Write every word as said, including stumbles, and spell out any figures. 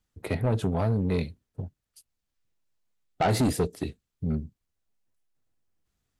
이렇게 해가지고 하는 게 또 맛이 있었지. 음.